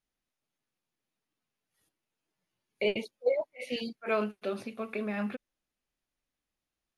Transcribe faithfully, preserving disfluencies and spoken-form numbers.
Espero que sí, pronto, sí, porque me han